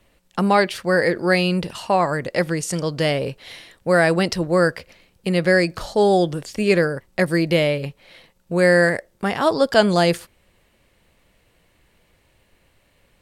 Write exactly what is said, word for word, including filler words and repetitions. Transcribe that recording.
A March where it rained hard every single day, where I went to work in a very cold theater every day, where my outlook on life